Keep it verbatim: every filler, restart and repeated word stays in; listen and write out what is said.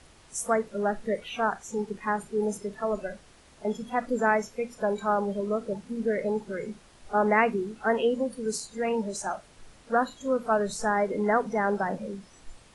The slight electric shock seemed to pass through Mister Tulliver, and he kept his eyes fixed on Tom with a look of eager inquiry, while Maggie, unable to restrain herself, rushed to her father's side and knelt down by him.